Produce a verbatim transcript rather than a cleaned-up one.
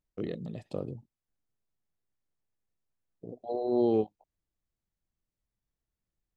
Bien en la historia. Uh,